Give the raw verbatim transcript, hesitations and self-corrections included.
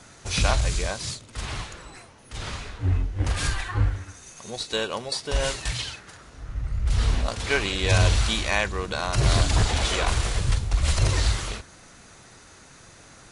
shot, I guess. Almost dead, almost dead. Not good, he uh, de-aggroed on uh, Gia.